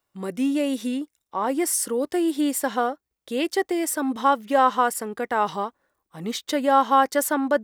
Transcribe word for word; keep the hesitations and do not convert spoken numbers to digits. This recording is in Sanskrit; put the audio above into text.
मदीयैः आयस्रोतैः सह के च ते सम्भाव्याः सङ्कटाः, अनिश्चयाः च सम्बद्?